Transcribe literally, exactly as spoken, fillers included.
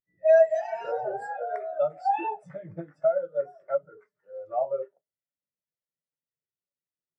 Dat is een tireless effort. I love it.